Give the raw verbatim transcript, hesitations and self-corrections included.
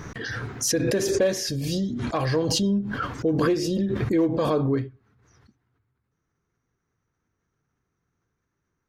Cette espèce vit Argentine, au Brésil et au Paraguay.